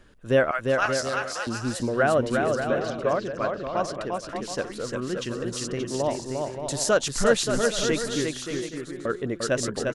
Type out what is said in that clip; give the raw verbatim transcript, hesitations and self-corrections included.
There are there are classes whose morality is best guarded by the positive precepts of religion and state law. To such persons, Shakespeare's are inaccessible.